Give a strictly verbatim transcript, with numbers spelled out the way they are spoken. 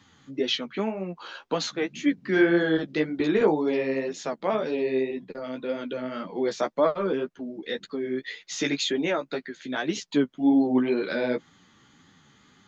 des Champions, penserais-tu que Dembélé aurait sa part, euh, dans, dans, dans, aurait sa part euh, pour être sélectionné en tant que finaliste pour le, euh,